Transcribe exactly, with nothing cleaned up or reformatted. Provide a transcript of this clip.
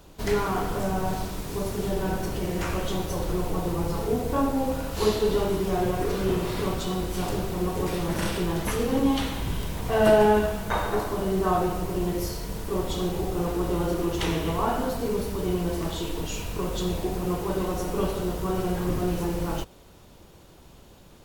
Na e, gospođa Dragica Kerez, pročelnica Upravnog odjela za upravu, gospođa Lidija Lin, pročelnica Upravnog odjela za financiranje, e, gospodin David Brinec, pročelnik Upravnog odjela za društvene djelatnosti, gospodin Miroslav Šikoš, pročelnik Upravnog odjela za prostorno planiranje, urbanizam i zaštitu.